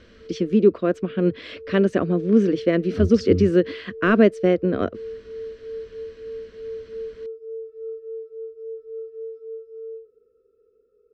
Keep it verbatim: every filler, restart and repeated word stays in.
Videocalls machen, kann das ja auch mal wuselig werden. Wie versucht Absolut. ihr diese Arbeitswelten